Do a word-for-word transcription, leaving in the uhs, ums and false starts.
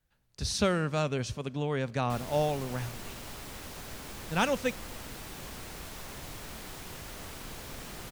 to serve others for the glory of God all around me. And I don't think